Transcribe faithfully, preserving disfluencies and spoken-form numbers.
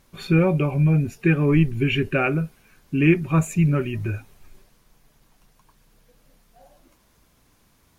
Précurseur d'hormone stéroïde végétale, les brassinolides.